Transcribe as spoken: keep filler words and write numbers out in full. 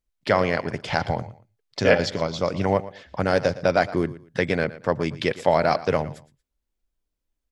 going out with a cap on to yeah. those guys. Like, you know what? I know that they're that good. They're going to probably get fired up that I'm